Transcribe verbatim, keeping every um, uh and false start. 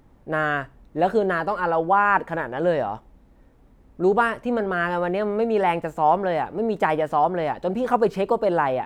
นาแล้วคือนาต้องอาละวาดขนาดนั้นเลยเหรอรู้ป่ะที่มันมากันวันนี้มันไม่มีแรงจะซ้อมเลยอ่ะไม่มีใจจะซ้อมเลยอ่ะจนพี่เข้าไปเช็คก็เป็นไรอ่ะ